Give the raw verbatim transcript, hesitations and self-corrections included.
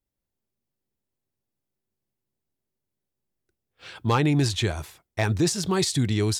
My name is Jeff, and this is my studio's